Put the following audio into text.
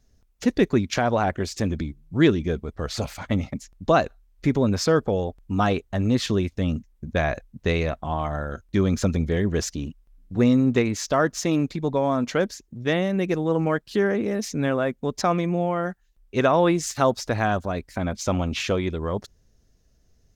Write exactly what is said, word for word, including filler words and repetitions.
Typically, travel hackers tend to be really good with personal finance, but people in the circle might initially think that they are doing something very risky. When they start seeing people go on trips, then they get a little more curious and they're like, well, tell me more. It always helps to have like kind of someone show you the ropes.